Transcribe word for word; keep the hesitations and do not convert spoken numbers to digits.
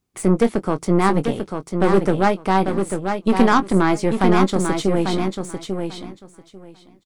and difficult to navigate, difficult to but navigate, with the right guidance, with the right you guidance, can optimize your, you financial, can optimize situation. your financial situation.